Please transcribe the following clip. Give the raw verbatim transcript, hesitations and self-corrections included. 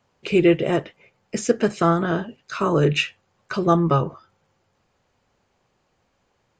Educated at Isipathana College, Colombo.